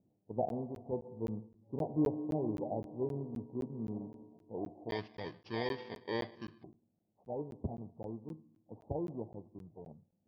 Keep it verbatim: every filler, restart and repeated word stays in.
But the angel said to them, "Do not be afraid, I bring you good news that will cause great joy for all people. Today in the town of David, a Saviour has been born.